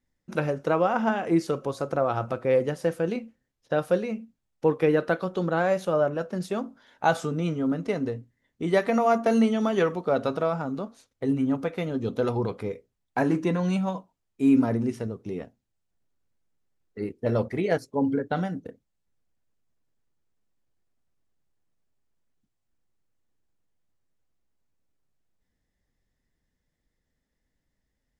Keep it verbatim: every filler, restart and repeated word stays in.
Mientras él trabaja y su esposa trabaja para que ella sea feliz, sea feliz, porque ella está acostumbrada a eso, a darle atención a su niño, ¿me entiendes? Y ya que no va a estar el niño mayor porque va a estar trabajando, el niño pequeño, yo te lo juro que Ali tiene un hijo y Marily se lo cría. Sí, se lo crías completamente.